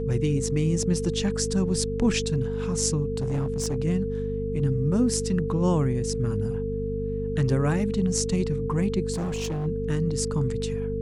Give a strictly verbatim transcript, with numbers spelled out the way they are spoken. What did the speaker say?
By these means, Mister Chexter was pushed and hustled to the office again in a most inglorious manner, and arrived in a state of great exhaustion and discomfiture.